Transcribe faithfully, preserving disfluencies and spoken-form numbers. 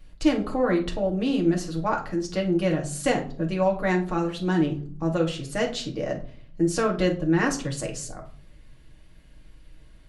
Tim Corey told me Missus Watkins didn't get a cent of the old grandfather's money, although she said she did, and so did the master say so.